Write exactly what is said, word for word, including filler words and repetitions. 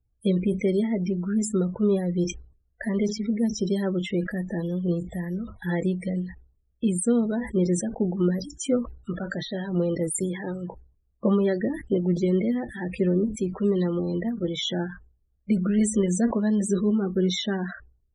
Empeta eri aha digurizi makumi abiri kandi ekibuga kiri aha bucweka ataano n'itaano ahari igana. Izooba niriza kuguma rityo mpaka shaaha mwenda z'eihangwe. Omuyaga nigugyendera aha kilomita ikumi na mwenda buri shaaha. Digurizi niziza kuba nizihuuma buri shaaha.